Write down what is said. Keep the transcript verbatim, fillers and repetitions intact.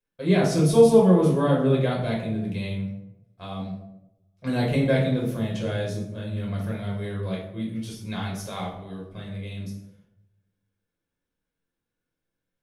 But yeah, so Soul Silver was where I really got back into the game. Um, and I came back into the franchise. Uh, you know, my friend and I, we were like, we, we just nonstop. We were playing the games.